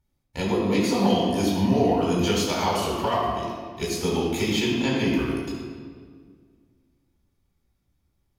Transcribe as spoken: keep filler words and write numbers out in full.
And what makes a home is more than just the house or property. It's the location and neighborhood.